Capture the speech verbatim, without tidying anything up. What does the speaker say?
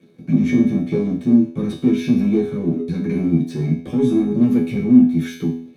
W pięćdziesiątym piątym po raz pierwszy wyjechał za granicę i poznał nowe kierunki w sztuce.